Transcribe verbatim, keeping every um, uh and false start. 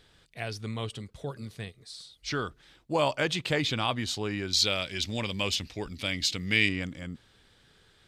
as the most important things? Sure. Well, education obviously is uh, is one of the most important things to me, and, and